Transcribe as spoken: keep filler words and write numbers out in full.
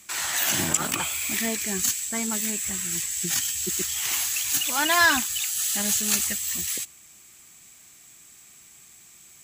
Mag-hi ka. Tayo mag-hi ka. Kuha na. Para sumikat ka.